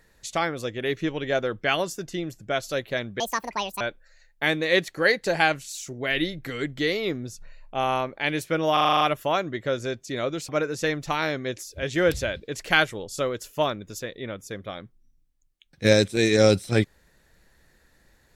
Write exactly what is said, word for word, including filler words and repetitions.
Each time is like get eight people together, balance the teams the best I can based off of the player set. And it's great to have sweaty, good games. Um, and it's been a lot of fun because it's, you know, there's, but at the same time, it's, as you had said, it's casual. So it's fun at the same, you know, at the same time. Yeah, it's, you know, it's like,